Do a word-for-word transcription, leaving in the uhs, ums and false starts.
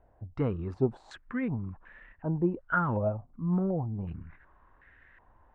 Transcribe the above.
days of spring, and the hour morning.